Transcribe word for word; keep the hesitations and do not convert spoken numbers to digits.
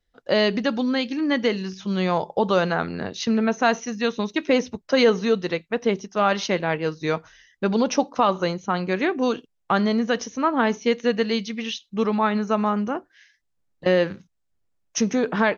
Ee, bir de bununla ilgili ne delil sunuyor? O da önemli. Şimdi mesela siz diyorsunuz ki Facebook'ta yazıyor direkt ve tehditvari şeyler yazıyor. Ve bunu çok fazla insan görüyor. Bu anneniz açısından haysiyet zedeleyici bir durum aynı zamanda. Ee, Çünkü her